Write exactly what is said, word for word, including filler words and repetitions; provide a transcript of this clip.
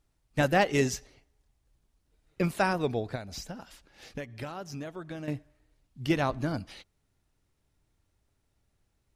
Now that is infallible kind of stuff, that God's never going to get outdone.